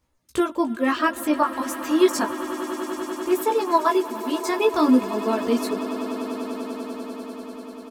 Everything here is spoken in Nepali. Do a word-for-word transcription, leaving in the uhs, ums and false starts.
स्टोरको ग्राहक सेवा अस्थिर छ, त्यसैले म अलिक विचलित अनुभव गर्दैछु।